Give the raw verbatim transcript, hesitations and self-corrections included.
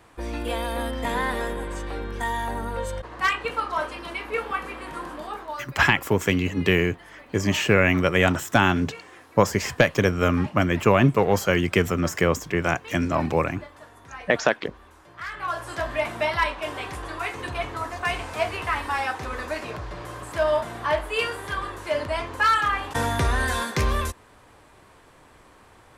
Thank you for watching, and if you want me to do more haul, impactful thing you can do is ensuring that they understand what's expected of them when they join, but also you give them the skills to do that in the onboarding. Exactly. And also the bell icon next to it to get notified every time I upload a video. So I'll see you soon. Till then, bye.